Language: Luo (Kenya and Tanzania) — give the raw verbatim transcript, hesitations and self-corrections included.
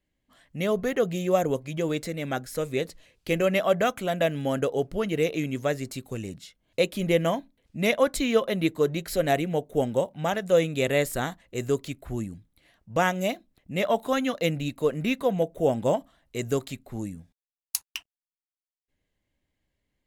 Ne obedo gi ywaruok gi jowetene mag Soviet kendo ne odok London mondo opuonjre e University College. E kindeno, ne otiyo e ndiko dictionary mokwongo mar dho-Ingresa e dho-Kikuyu. Bang'e, ne okonyo e ndiko ndiko mokwongo e dho-Kikuyu.